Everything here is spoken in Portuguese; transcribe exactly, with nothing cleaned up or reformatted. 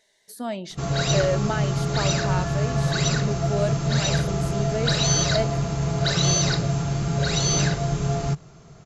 Ações uh, mais palpáveis no corpo, mais visíveis.